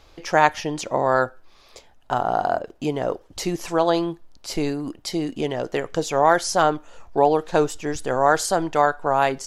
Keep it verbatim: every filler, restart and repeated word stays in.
attractions are, uh, you know, too thrilling to, to you know, there, because there are some roller coasters, there are some dark rides